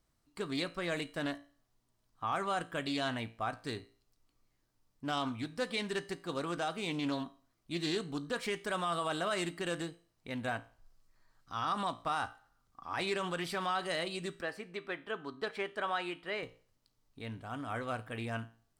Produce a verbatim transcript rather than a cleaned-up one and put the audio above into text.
வியப்பை அளித்தன. ஆழ்வார்க்கடியானை பார்த்து, நாம் யுத்த கேந்திரத்துக்கு வருவதாக எண்ணினோம். இது புத்த கஷேத்திரமாக வல்லவா இருக்கிறது என்றான். ஆமப்பா, ஆயிரம் வருஷமாக இது பிரசித்தி பெற்ற புத்த கஷேத்திரமாயிற்றே என்றான் ஆழ்வார்க்கடியான்.